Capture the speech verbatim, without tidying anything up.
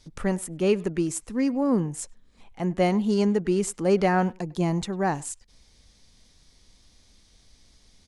The prince gave the beast three wounds, and then he and the beast lay down again to rest.